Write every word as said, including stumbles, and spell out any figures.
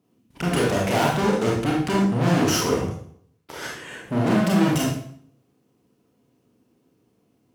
Tutto è pacato e tutto minuscolo. Non dimenticate